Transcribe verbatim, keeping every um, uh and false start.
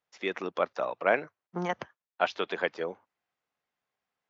Светлый портал, правильно? Нет. А что ты хотел?